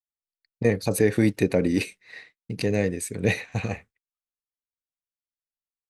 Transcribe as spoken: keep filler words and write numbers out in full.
ね、風吹いてたりいけないですよね。はい。